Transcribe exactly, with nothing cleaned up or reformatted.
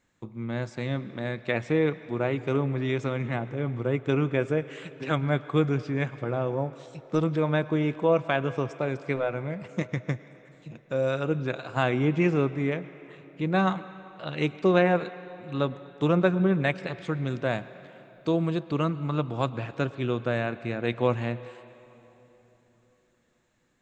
तो मैं सही में मैं कैसे बुराई करूँ मुझे ये समझ में आता है, मैं बुराई करूँ कैसे जब मैं खुद उस चीज़ में पड़ा हुआ हूँ। तो रुक जाओ मैं कोई एक और फ़ायदा सोचता हूँ इसके बारे में। अ, रुक जा हाँ, ये चीज़ होती है कि ना अ, एक तो वह यार मतलब तुरंत अगर मुझे नेक्स्ट एपिसोड मिलता है, तो मुझे तुरंत मतलब बहुत बेहतर फ़ील होता है यार कि यार एक और है।